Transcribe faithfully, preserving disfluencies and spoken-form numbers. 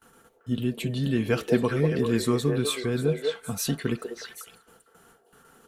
Il étudie les vertébrés et les oiseaux de Suède, ainsi que les coqs.